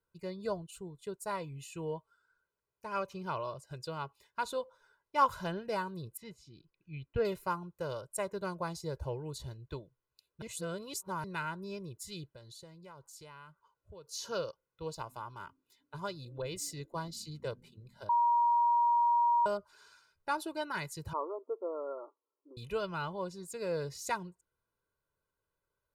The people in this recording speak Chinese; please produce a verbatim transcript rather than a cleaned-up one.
一个用处就在于说，大家要听好了，很重要。他说要衡量你自己与对方的在这段关系的投入程度，你拿捏你自己本身要加或撤多少砝码，然后以维持关系的平衡。呃，当初跟奶子讨论这个理论嘛，或者是这个像